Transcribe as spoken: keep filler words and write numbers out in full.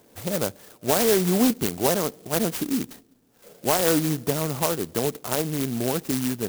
Hannah, why are you weeping? Why don't, why don't you eat? Why are you downhearted? Don't I mean more to you than